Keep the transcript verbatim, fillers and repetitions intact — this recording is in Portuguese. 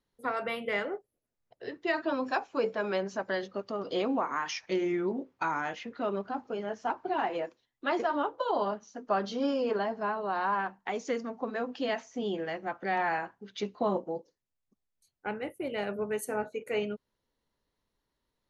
Fala bem dela. Pior que eu nunca fui também nessa praia de Cotonou. Eu acho, eu acho que eu nunca fui nessa praia. Mas é uma boa. Você pode ir, levar lá. Aí vocês vão comer o que assim? Levar pra curtir como? A minha filha, eu vou ver se ela fica aí no.